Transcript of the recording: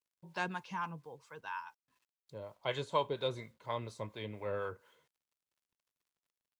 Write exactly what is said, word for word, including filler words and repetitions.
them accountable for that. Yeah, I just hope it doesn't come to something where